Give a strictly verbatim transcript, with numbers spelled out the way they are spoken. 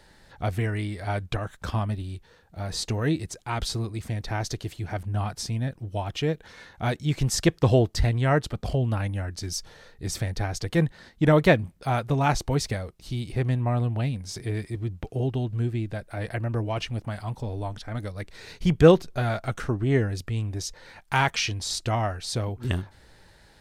a very uh, dark comedy uh, story. It's absolutely fantastic. If you have not seen it, watch it. Uh, you can skip the whole ten yards, but the whole nine yards is is fantastic. And, you know, again, uh, The Last Boy Scout, he, him and Marlon Wayans, it, it was old, old movie that I, I remember watching with my uncle a long time ago. Like, he built a, a career as being this action star. So, yeah.